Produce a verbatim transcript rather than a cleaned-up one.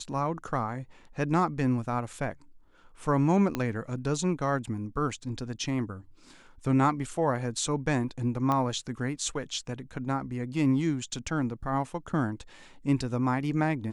loud cry had not been without effect, for a moment later a dozen guardsmen burst into the chamber, though not before I had so bent and demolished the great switch that it could not be again used to turn the powerful current into the mighty magnet